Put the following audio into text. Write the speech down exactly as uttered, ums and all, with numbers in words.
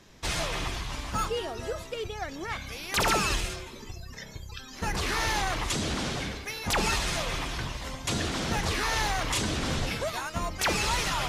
Dio, you stay there and rest. Be alive. The curve. Be elected. The curve. It's gonna be later.